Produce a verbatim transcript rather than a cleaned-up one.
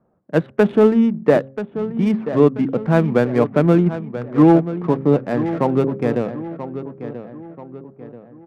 Especially that this will be a time when your families grow closer and stronger together.